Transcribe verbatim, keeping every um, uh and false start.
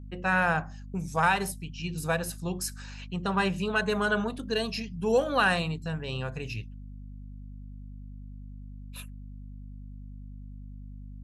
estar com vários pedidos, vários fluxos. Então, vai vir uma demanda muito grande do online também, eu acredito.